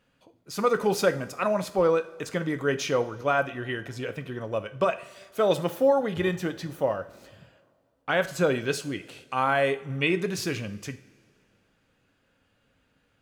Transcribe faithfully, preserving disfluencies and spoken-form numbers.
Some other cool segments. I don't want to spoil it. It's going to be a great show. We're glad that you're here because I think you're going to love it. But, fellas, before we get into it too far, I have to tell you, this week, I made the decision to